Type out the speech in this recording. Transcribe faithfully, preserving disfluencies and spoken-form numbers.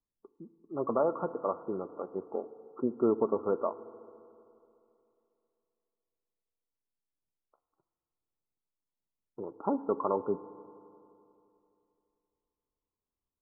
なんか大学入ってから好きになった。結構聞くこと増えた。でも大してカラオケ